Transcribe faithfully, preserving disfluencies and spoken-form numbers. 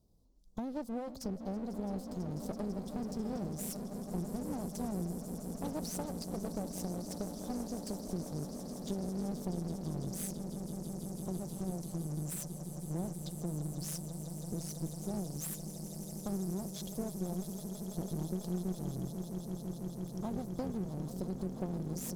I have worked in end-of-life care for over twenty years, and in that time, I have sat at the bedsides of hundreds of people during their final hours. I have held hands, wrapped arms, whispered prayers, and watched for a life that never can be done. I have been there for the goodbyes,